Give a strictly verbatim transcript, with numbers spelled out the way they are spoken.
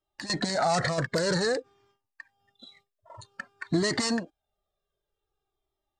के आठ आठ पैर है, लेकिन